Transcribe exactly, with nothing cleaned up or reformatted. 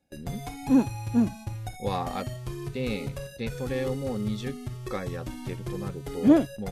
はあって、でそれをもうにじゅっかいやってるとなると、うん、もう